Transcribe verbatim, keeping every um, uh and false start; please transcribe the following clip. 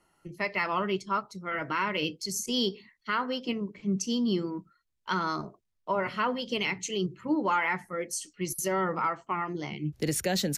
In fact, I've already talked to her about it to see how we can continue uh, or how we can actually improve our efforts to preserve our farmland. The discussions